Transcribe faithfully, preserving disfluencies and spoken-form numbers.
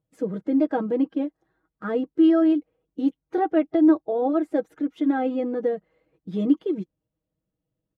സുഹൃത്തിന്റെ കമ്പനിക്ക് I P ഒയിൽ ഇത്ര പെട്ടെന്ന് ഓവർ സബ്സ്ക്രിപ്ഷൻ ആയി എന്നത് എനിക്ക്